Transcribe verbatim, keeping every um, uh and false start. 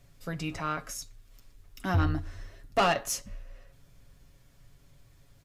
for detox. Um, but